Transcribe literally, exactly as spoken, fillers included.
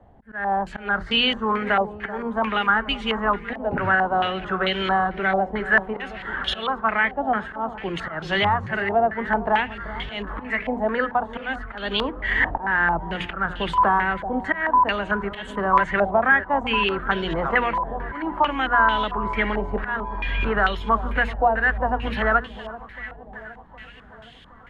Sant Narcís, un dels punts emblemàtics i és el punt de trobada del jovent durant les nits de fires, són les barraques on es fan els concerts. Allà s'arriba a concentrar entre fins a quinze mil persones cada nit eh, doncs per anar a escoltar els concerts, les entitats tenen les seves barraques i fan diners. Llavors, un informe de la policia municipal i dels Mossos d'Esquadra desaconsellava que